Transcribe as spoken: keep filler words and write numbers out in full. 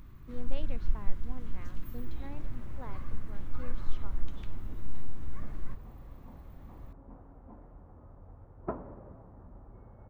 The invaders fired one round, then turned and fled before a fierce charge.